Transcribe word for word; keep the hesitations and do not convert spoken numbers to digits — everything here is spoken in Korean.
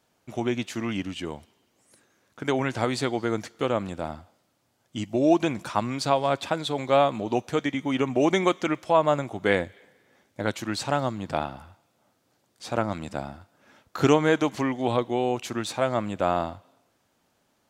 고백이 주를 이루죠. 근데 오늘 다윗의 고백은 특별합니다. 이 모든 감사와 찬송과 뭐 높여드리고 이런 모든 것들을 포함하는 고백, 내가 주를 사랑합니다. 사랑합니다. 그럼에도 불구하고 주를 사랑합니다.